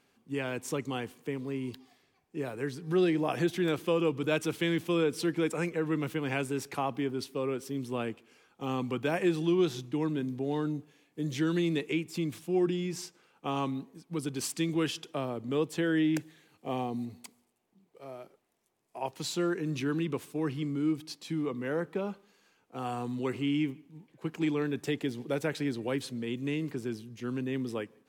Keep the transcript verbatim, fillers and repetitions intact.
Yeah, it's like my family. Yeah, there's really a lot of history in that photo, but that's a family photo that circulates. I think everybody in my family has this copy of this photo, it seems like. Um, but that is Louis Dornmann, born in Germany in the eighteen forties, um, was a distinguished uh, military um, uh, officer in Germany before he moved to America, um, where he quickly learned to take his, that's actually his wife's maiden name, because his German name was like